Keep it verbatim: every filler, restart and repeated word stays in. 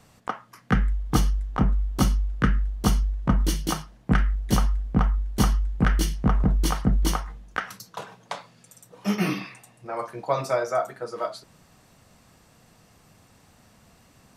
Now I can quantize that because I've actually